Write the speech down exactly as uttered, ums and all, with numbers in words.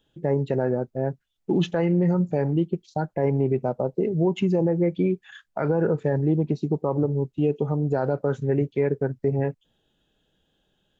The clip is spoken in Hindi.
टाइम चला जाता है। तो उस टाइम में हम फैमिली के साथ टाइम नहीं बिता पाते। वो चीज अलग है कि अगर फैमिली में किसी को प्रॉब्लम होती है तो हम ज्यादा पर्सनली केयर करते हैं।